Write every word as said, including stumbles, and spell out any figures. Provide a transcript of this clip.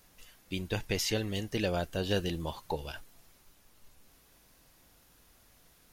Pintó especialmente la batalla del Moscova.